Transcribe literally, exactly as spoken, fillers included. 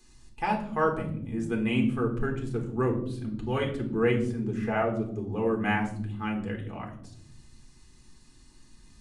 Cat-harping is the name for a purchase of ropes employed to brace in the shrouds of the lower masts behind their yards.